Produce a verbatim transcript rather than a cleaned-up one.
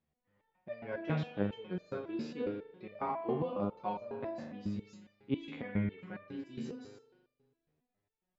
and we are just scratching the surface here. There are over a thousand pet species, each carrying different diseases.